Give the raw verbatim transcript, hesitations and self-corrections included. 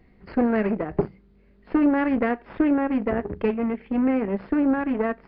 Soy Maridad. Soy Maridad, soy Maridad, que hay una efímera. Soy Maridad,